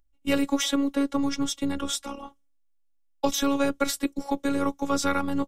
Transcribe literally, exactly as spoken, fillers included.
jelikož se mu této možnosti nedostalo. Ocelové prsty uchopily Rockova za rameno